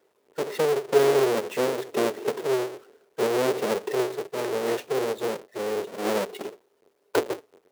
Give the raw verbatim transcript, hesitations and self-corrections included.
Fictional planning of Jews gave Hitler a way to intensify nationalism and unity.